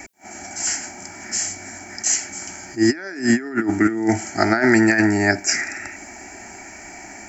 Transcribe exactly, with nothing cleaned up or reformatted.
Я ее люблю, она меня нет.